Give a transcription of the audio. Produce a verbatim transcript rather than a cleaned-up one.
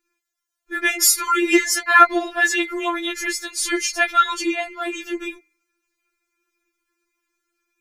The main story is that Apple has a growing interest in search technology and might even be